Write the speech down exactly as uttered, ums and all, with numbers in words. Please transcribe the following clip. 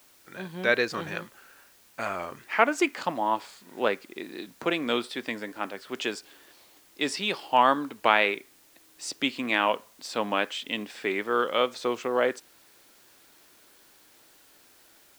Mm-hmm. That is on mm-hmm. him. Um, How does he come off, like, putting those two things in context, which is, is he harmed by speaking out so much in favor of social rights?